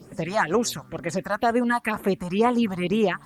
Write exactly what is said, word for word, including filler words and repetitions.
cafetería al uso, porque se trata de una cafetería-librería